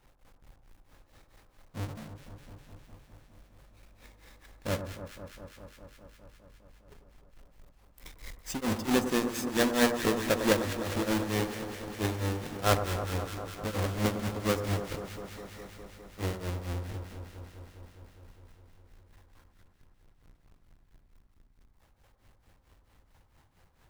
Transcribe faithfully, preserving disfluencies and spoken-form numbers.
Sí, en Chile se, se llama estapial, estapial de árbol,